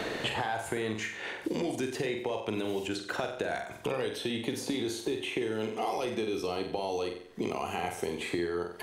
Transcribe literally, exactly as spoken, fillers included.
half inch. We'll move the tape up and then we'll just cut that. All right, so you can see the stitch here, and all I did is eyeball like, you know, a half inch here.